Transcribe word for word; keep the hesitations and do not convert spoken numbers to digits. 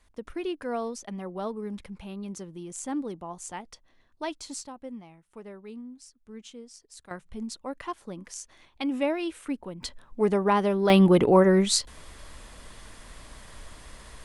The pretty girls and their well-groomed companions of the assembly ball set liked to stop in there for their rings, brooches, scarf pins, or cufflinks, and very frequent were the rather languid orders.